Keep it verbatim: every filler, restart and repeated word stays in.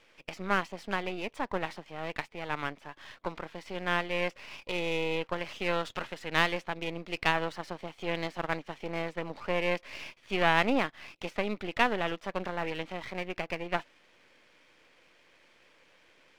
Es más, es una ley hecha con la Sociedad de Castilla-La Mancha, con profesionales, eh, colegios profesionales también implicados, asociaciones, organizaciones de mujeres, ciudadanía, que está implicado en la lucha contra la violencia de género y que ha querido